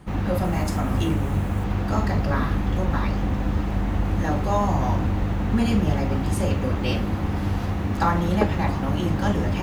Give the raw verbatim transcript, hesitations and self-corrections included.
performance ของอิวก็กลางๆทั่วไปแล้วก็ไม่ได้มีอะไรเป็นพิเศษโดดเด่นตอนนี้ในแผนกของน้องอิงก็เหลือแค่